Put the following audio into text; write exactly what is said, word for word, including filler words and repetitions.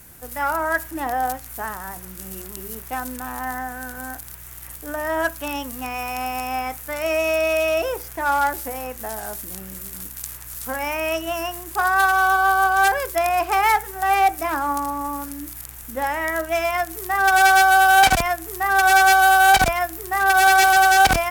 The darkness I knew from there, looking at the stars above me, praying for the heavenly dawn. There is no, is no